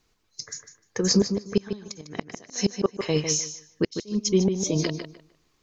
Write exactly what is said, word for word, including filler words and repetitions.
There was nothing behind him except his bookcase, which seemed to be missing.